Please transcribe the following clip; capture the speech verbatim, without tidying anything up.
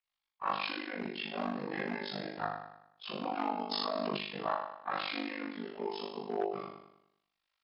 アッシュエアにちなんで命名された。その動物さんとしては、アッシュエアという高速防具。